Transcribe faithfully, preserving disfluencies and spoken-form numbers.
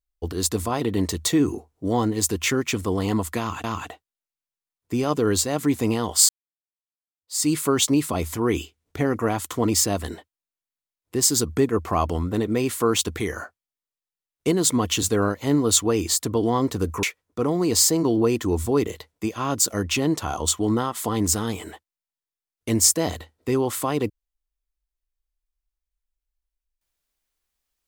is divided into two. One is the Church of the Lamb of God. The other is everything else. See First Nephi three, paragraph twenty-seven. This is a bigger problem than it may first appear. Inasmuch as there are endless ways to belong to the church, but only a single way to avoid it, the odds are Gentiles will not find Zion. Instead, they will fight against